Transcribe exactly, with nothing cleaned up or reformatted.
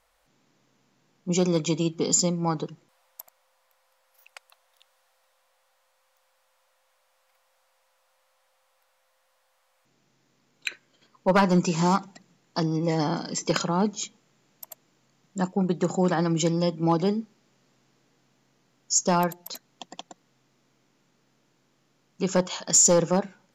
مجلد جديد باسم موديل. وبعد انتهاء الاستخراج نقوم بالدخول على مجلد موديل ستارت لفتح السيرفر